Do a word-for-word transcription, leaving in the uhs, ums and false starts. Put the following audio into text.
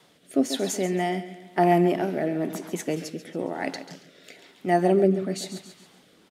phosphorus in there, and then the other element is going to be chloride. Now the number in the question